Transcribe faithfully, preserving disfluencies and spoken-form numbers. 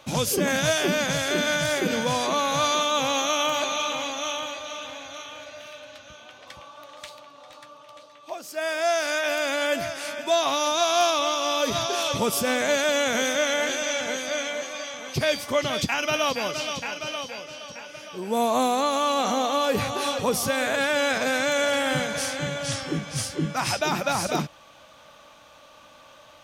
حسین حسین وای حسین کیف کنا کربلا باش وای حسین به به به به